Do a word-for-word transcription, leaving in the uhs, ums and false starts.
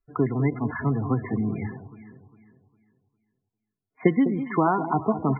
que l'on est en train de retenir. Ces deux histoires apportent un